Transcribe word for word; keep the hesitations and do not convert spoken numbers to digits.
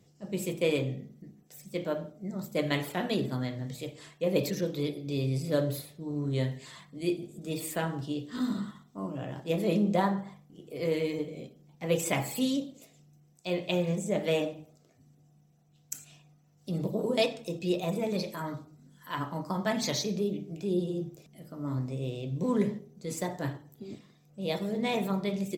Et puis c'était, c'était pas, non, c'était mal famé quand même, parce qu'il y avait toujours des, des hommes sous, des, des femmes qui, oh là là, il y avait une dame euh, avec sa fille, elles, elles avaient une brouette et puis elles allaient en, en campagne chercher des, des, comment, des boules de sapin. Et elles revenaient, elles vendaient